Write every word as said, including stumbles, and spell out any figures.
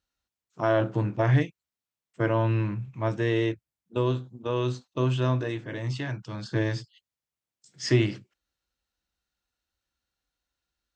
Al puntaje. Fueron más de dos, dos touchdowns de diferencia. Entonces, sí,